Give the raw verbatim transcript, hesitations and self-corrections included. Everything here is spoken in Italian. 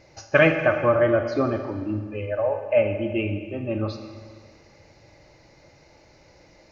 stretta correlazione con l'impero è evidente nello